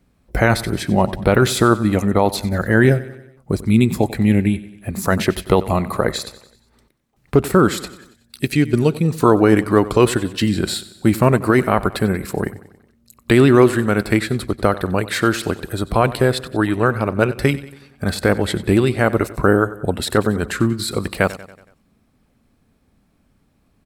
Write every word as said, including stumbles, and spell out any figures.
Pastors who want to better serve the young adults in their area with meaningful community and friendships built on Christ. But first, if you've been looking for a way to grow closer to Jesus, we found a great opportunity for you. Daily Rosary Meditations with Doctor Mike Scherschlicht is a podcast where you learn how to meditate and establish a daily habit of prayer while discovering the truths of the Catholic Faith.